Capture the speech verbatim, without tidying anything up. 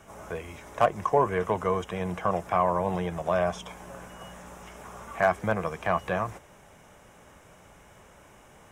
The Titan core vehicle goes to internal power only in the last half minute of the countdown.